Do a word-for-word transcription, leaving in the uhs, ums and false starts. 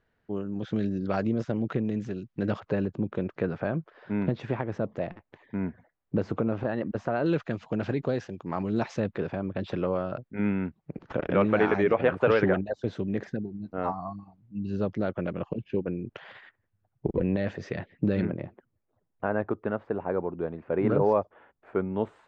والموسم اللي بعديه مثلا ممكن ننزل ناخد تالت، ممكن كده فاهم. ما امم. كانش في حاجه ثابته يعني. امم. بس كنا في يعني، بس على الاقل كان في كنا فريق كويس، كان معمول لنا حساب كده فاهم. ما كانش اللي هو امم. اللي هو خلينا الفريق اللي عادي بيروح يخسر بنخش ويرجع. وبننافس وبنكسب وبنطلع. اه. آه، بالظبط. لا كنا بنخش وبن... وبننافس يعني دايما امم. يعني. انا كنت نفس الحاجه برضو، يعني الفريق اللي بس هو في النص